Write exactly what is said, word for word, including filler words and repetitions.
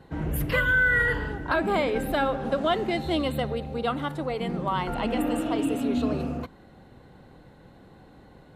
Okay, so the one good thing is that we, we don't have to wait in lines. I guess this place is usually